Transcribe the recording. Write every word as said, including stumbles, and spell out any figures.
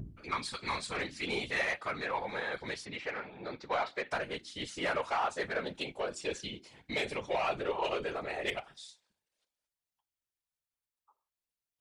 non, so- non sono infinite, ecco, almeno come, come si dice, non, non ti puoi aspettare che ci siano case veramente in qualsiasi metro quadro dell'America.